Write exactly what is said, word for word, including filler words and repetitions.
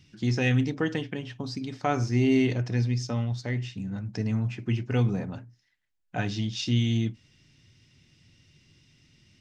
Porque isso aí é muito importante para a gente conseguir fazer a transmissão certinho, né? Não ter nenhum tipo de problema. A gente